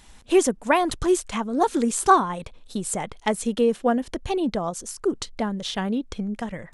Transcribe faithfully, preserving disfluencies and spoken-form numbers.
"Here's a grand place to have a lovely slide," he said, as he gave one of the penny dolls a scoot down the shiny tin gutter.